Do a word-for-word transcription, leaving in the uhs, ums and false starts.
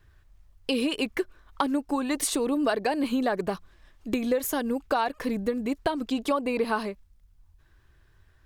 ਇਹ ਇੱਕ ਅਨੁਕੂਲਿਤ ਸ਼ੋਰੂਮ ਵਰਗਾ ਨਹੀਂ ਲੱਗਦਾ। ਡੀਲਰ ਸਾਨੂੰ ਕਾਰ ਖ਼ਰੀਦਣ ਦੀ ਧਮਕੀ ਕਿਉਂ ਦੇ ਰਿਹਾ ਹੈ?